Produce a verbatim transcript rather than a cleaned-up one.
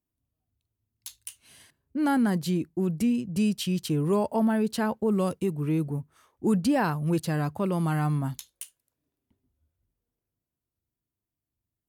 Nana ji ụdị dị iche iche rụọ ọmarịcha ụlọ egwuregwu. Ụdị a nwechara kọlọ mara mma.